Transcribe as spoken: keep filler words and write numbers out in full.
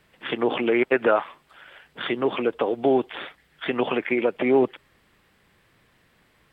חינוך לידע, חינוך לתרבות, חינוך לקהילתיות.